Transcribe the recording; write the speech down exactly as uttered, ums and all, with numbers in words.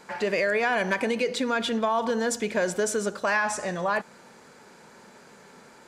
active area. I'm not going to get too much involved in this because this is a class and a lot